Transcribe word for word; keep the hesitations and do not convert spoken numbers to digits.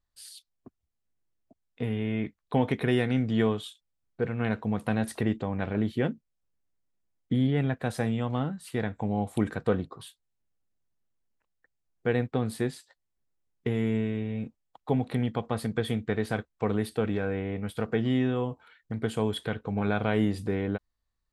eh, como que creían en Dios, pero no era como tan adscrito a una religión. Y en la casa de mi mamá sí eran como full católicos. Pero entonces, eh, como que mi papá se empezó a interesar por la historia de nuestro apellido, empezó a buscar como la raíz de la